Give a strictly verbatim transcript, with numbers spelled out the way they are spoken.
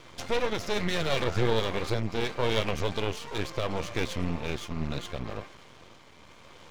Espero que estén bien al recibo de la presente. Oiga, nosotros estamos, que es un, es un escándalo.